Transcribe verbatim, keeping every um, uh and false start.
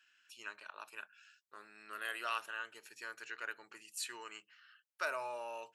che alla fine non, non è arrivata neanche effettivamente a giocare competizioni, però